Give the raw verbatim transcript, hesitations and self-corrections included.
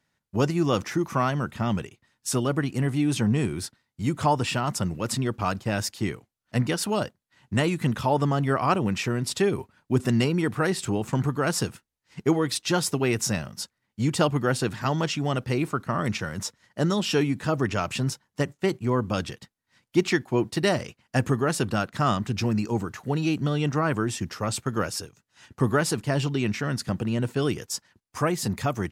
Whether you love true crime or comedy, celebrity interviews or news, you call the shots on what's in your podcast queue. And guess what? Now you can call them on your auto insurance too, with the Name Your Price tool from Progressive. It works just the way it sounds. You tell Progressive how much you want to pay for car insurance, and they'll show you coverage options that fit your budget. Get your quote today at Progressive dot com to join the over twenty-eight million drivers who trust Progressive. Progressive Casualty Insurance Company and Affiliates. Price and coverage